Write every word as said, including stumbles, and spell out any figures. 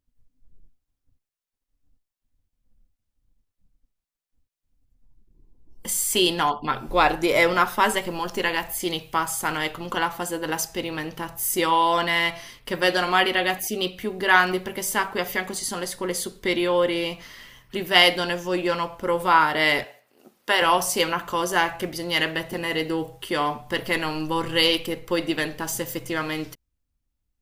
Sì, no, ma guardi, è una fase che molti ragazzini passano, è comunque la fase della sperimentazione, che vedono magari i ragazzini più grandi, perché sa, qui a fianco ci sono le scuole superiori, li vedono e vogliono provare, però sì, è una cosa che bisognerebbe tenere d'occhio, perché non vorrei che poi diventasse effettivamente